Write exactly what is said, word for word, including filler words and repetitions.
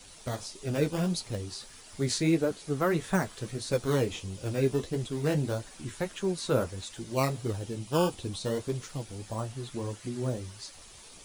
Thus, in Abraham's case, we see that the very fact of his separation enabled him to render effectual service to one who had involved himself in trouble by his worldly ways.